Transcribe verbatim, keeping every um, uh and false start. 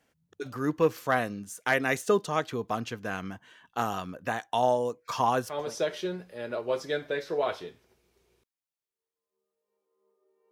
a group of friends, and I still talk to a bunch of them, um, that all cause comment section. And uh, once again, thanks for watching.